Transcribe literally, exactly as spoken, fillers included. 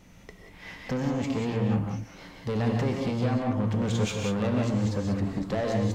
Tenemos que ir, ¿no? delante de quien llevamos nosotros nuestros problemas y nuestras dificultades.